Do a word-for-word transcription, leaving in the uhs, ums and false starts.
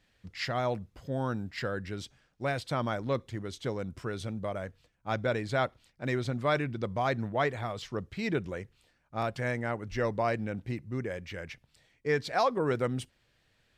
child porn charges. Last time I looked, he was still in prison, but I, I bet he's out. And he was invited to the Biden White House repeatedly uh, to hang out with Joe Biden and Pete Buttigieg. It's algorithms